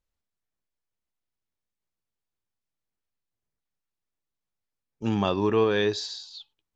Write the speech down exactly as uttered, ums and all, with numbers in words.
Maduro es